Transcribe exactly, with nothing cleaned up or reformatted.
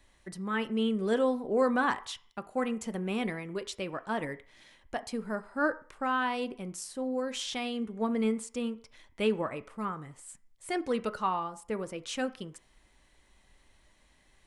Words might mean little or much, according to the manner in which they were uttered, but to her hurt pride and sore, shamed woman instinct, they were a promise, simply because there was a choking